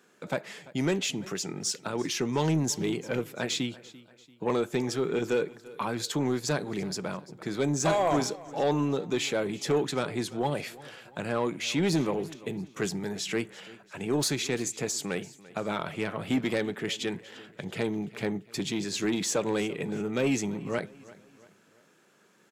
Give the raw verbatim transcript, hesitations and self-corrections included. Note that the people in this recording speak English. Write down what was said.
In fact, you mentioned prisons, uh, which reminds me of actually one of the things that I was talking with Zach Williams about. Because when Zach oh. was on the show, he talked about his wife and how she was involved in prison ministry. And he also shared his testimony about how he became a Christian and came came to Jesus really suddenly in an amazing, miraculous